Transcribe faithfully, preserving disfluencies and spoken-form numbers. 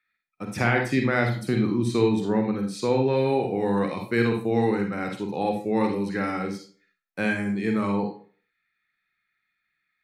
a tag team match between the Usos, Roman and Solo, or a fatal four-way match with all four of those guys. And, you know,